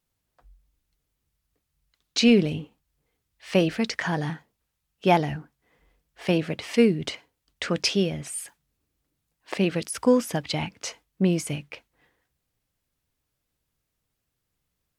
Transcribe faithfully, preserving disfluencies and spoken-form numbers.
Julie. Favorite color, yellow. Favorite food, tortillas. Favorite school subject, music.